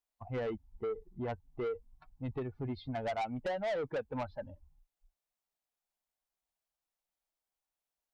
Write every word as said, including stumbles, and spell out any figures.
部屋行って、やって、寝てるふりしながら、みたいなのはよくやってましたね。